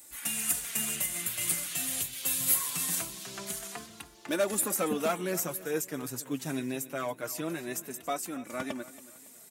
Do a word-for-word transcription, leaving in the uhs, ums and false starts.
Me da gusto saludarles a ustedes que nos escuchan en esta ocasión, en este espacio, en Radio Metrópoli.